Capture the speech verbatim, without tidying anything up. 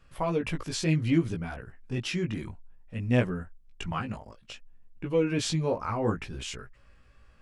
Father took the same view of the matter that you do, and never, to my knowledge, devoted a single hour to the search.